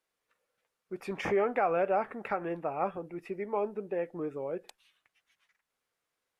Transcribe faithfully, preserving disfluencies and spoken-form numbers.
Wyt ti'n trio'n galed ac yn canu'n dda, ond dwyt ti ddim ond yn deg mlwydd oed.